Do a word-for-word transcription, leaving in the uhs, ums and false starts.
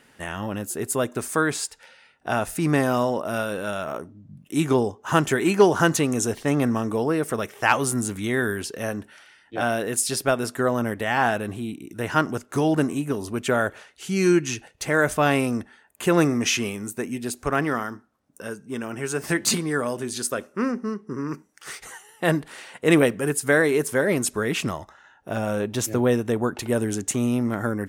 now, and it's it's like the first uh, female uh, uh, eagle hunter. Eagle hunting is a thing in Mongolia for like thousands of years, and yeah. uh, it's just about this girl and her dad, and he they hunt with golden eagles, which are huge, terrifying killing machines that you just put on your arm, uh, you know. And here's a thirteen-year-old who's just like, hmm, hmm, hmm. And anyway, but it's very it's very inspirational. Uh, just yeah. the way that they work together as a team, her and her